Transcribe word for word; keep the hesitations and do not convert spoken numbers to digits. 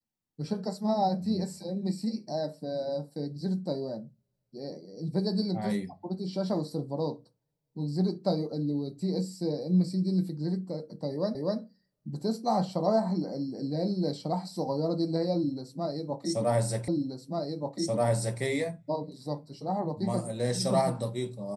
وشركة اسمها تي اس ام سي في في جزيرة تايوان. آه، انفيديا دي اللي بتصنع ايوه. كروت الشاشة والسيرفرات، وجزيرة تايو اللي تي اس ام سي دي اللي في جزيرة تا- تايوان تايوان بتصنع الشرايح ال- ال- اللي هي الشرايح الصغيرة دي، اللي هي اللي اسمها ايه الرقيقة. الشرائح الذكية. اللي اسمها ايه الرقيقة. الشرائح الذكية. اه بالظبط، الشرايح الرقيقة ما... دي اللي هي الشرائح الدقيقة.